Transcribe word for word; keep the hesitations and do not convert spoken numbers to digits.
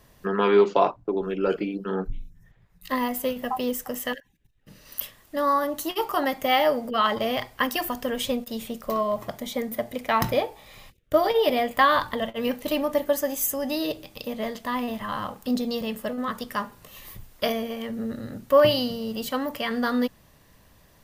non avevo fatto come il latino. Eh sì, capisco. se- No, anch'io come te, uguale. Anch'io ho fatto lo scientifico, ho fatto scienze applicate. Poi in realtà, allora, il mio primo percorso di studi in realtà era ingegneria informatica. Ehm, poi diciamo che andando